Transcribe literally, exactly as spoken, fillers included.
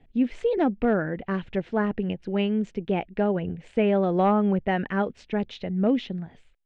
You've seen a bird, after flapping its wings to get going, sail along with them outstretched and motionless.